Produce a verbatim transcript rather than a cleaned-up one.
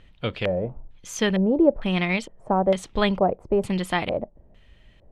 Okay. So the media planners saw this blank white space and decided,